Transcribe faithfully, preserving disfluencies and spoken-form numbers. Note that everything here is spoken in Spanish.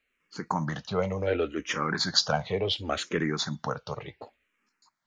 Se convirtió en uno de los luchadores extranjeros más queridos en Puerto Rico.